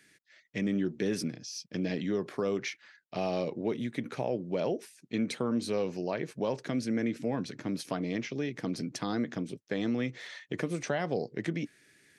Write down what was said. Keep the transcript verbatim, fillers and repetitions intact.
and in your business, and that you approach uh, what you could call wealth in terms of life. Wealth comes in many forms. It comes financially, it comes in time, it comes with family, it comes with travel. It could be